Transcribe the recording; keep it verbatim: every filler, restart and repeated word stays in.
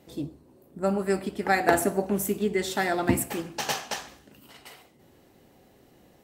Aqui. Vamos ver o que que vai dar, se eu vou conseguir deixar ela mais clean.